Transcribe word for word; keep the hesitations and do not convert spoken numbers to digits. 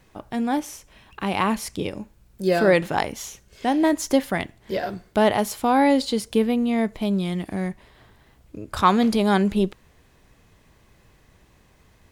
unless I ask you yeah. for advice, then that's different. Yeah. But as far as just giving your opinion or commenting on people,